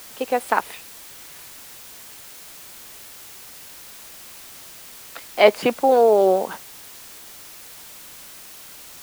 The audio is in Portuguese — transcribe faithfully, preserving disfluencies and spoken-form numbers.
O que, que é S A F? É tipo...